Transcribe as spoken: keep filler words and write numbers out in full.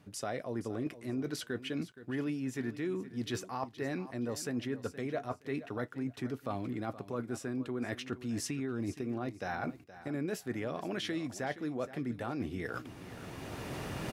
website. I'll leave a link in the description. Really easy to do. You just opt in and they'll send you the beta update directly to the phone. You don't have to plug this into an extra P C or anything like that. And in this video, I want to show you exactly what can be done here.